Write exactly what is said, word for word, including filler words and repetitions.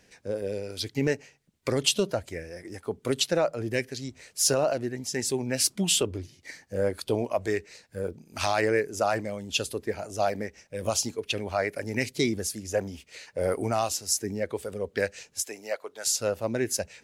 řekněme, proč to tak je? Jako, proč teda lidé, kteří zcela evidentně nejsou nespůsobilí k tomu, aby hájili zájmy, oni často ty zájmy vlastních občanů hájit ani nechtějí ve svých zemích. U nás, stejně jako v Evropě, stejně jako dnes v Americe.